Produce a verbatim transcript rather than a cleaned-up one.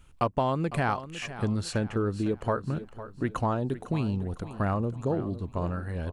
Upon the couch in the center of the apartment reclined a queen with a crown of gold upon her head.